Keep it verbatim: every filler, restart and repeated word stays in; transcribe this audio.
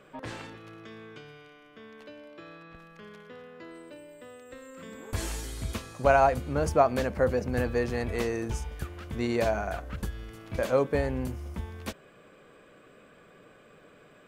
What I like most about Minute Purpose, Minute Vision is the, uh, the open